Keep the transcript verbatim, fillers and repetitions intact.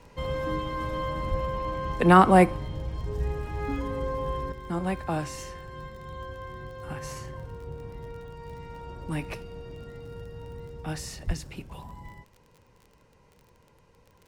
But not like... Not like us. Us. Like... us as people.